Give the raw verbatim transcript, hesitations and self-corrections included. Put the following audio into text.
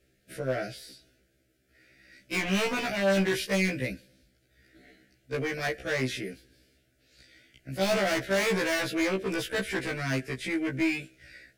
for us. Illumine our understanding, that we might praise you. And Father, I pray that as we open the Scripture tonight, that you would be